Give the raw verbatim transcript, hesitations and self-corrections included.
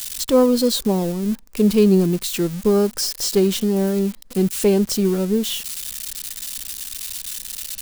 store was a small one, containing a mixture of books, stationery, and fancy rubbish.